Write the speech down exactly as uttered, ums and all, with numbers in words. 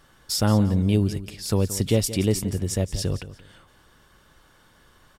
sound and music, so I'd suggest you listen to this episode.